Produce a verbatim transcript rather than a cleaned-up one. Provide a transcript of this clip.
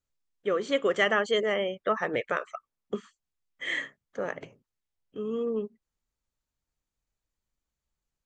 有一些国家到现在都还没办法。对，嗯。